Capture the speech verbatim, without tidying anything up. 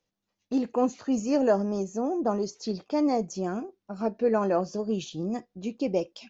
Ils construisirent leur maison dans le style canadien rappelant leurs origines du Québec.